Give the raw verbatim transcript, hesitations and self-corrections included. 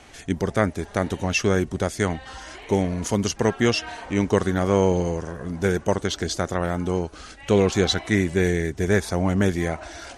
importante, tanto con axuda da Diputación, con fondos propios e un coordinador de deportes que está traballando todos os días aquí de, de dez a unha e media